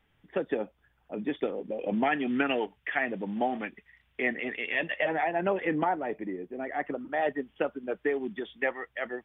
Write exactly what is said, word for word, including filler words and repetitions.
such a, a just a, a monumental kind of a moment. And, and, and, and I know in my life it is. And I, I can imagine something that they will just never, ever